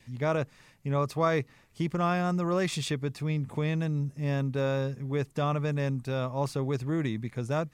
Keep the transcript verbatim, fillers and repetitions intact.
You got to, you know, it's why keep an eye on the relationship between Quinn and, and uh, with Donovan and uh, also with Rudy, because that